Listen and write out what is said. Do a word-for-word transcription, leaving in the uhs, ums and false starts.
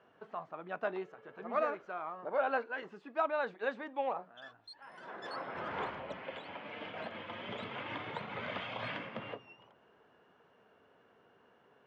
Ça, ça va bien t'aller, ça. Tu vas t'amuser voilà. avec ça. Hein. Bah voilà, là, là c'est super bien. Là je, là, je vais être bon, là.